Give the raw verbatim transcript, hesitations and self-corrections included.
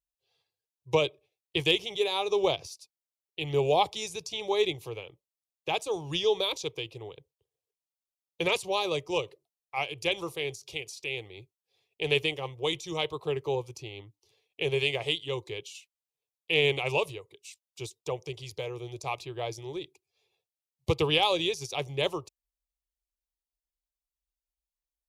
But if they can get out of the West, and Milwaukee is the team waiting for them, that's a real matchup they can win. And that's why, like, look, I, Denver fans can't stand me, and they think I'm way too hypercritical of the team, and they think I hate Jokic, and I love Jokic. Just don't think he's better than the top-tier guys in the league. But the reality is, is I've never